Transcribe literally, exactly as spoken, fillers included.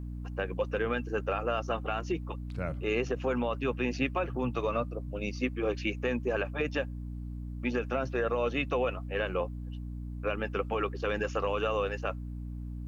hasta que posteriormente se traslada a San Francisco. Claro. Ese fue el motivo principal, junto con otros municipios existentes a la fecha. Villa El Tránsito y Arroyito, bueno, eran los realmente los pueblos que se habían desarrollado en esa